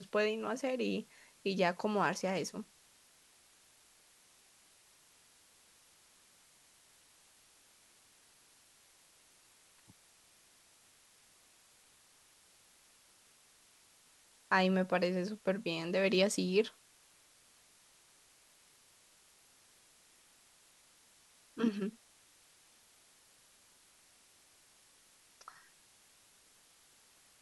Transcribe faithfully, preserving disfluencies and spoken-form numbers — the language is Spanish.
puede y no hacer y, y ya acomodarse a eso. Ahí me parece súper bien, deberías ir. Ujú.